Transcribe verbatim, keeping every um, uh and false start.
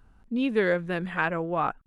Neither of them had a watch.